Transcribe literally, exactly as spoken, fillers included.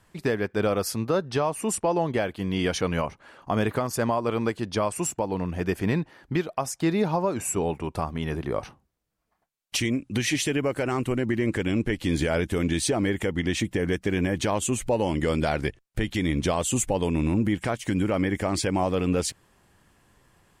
devletleri arasında casus balon gerginliği yaşanıyor. Amerikan semalarındaki casus balonun hedefinin bir askeri hava üssü olduğu tahmin ediliyor. Çin, Dışişleri Bakanı Antony Blinken'ın Pekin ziyareti öncesi Amerika Birleşik Devletleri'ne casus balon gönderdi. Pekin'in casus balonunun birkaç gündür Amerikan semalarında